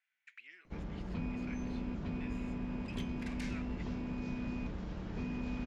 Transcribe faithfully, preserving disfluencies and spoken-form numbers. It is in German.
Spiel, was nicht so ist,